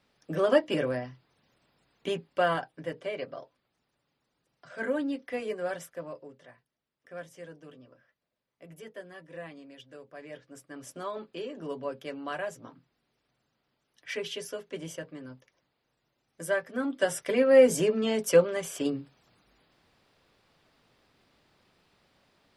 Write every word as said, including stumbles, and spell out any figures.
Глава первая. Пиппа the Terrible. Хроника январского утра. Квартира Дурневых. Где-то на грани между поверхностным сном и глубоким маразмом. Шесть часов пятьдесят минут. За окном тоскливая зимняя темно-синь.